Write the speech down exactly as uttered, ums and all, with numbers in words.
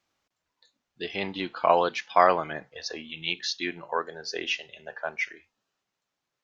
The Hindu College Parliament is a unique student organisation in the country.